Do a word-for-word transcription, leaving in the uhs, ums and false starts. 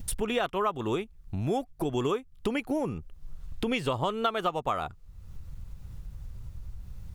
গছপুলি আঁতৰাবলৈ মোক ক'বলৈ তুমি কোন? তুমি জহন্নামে যাব পাৰা।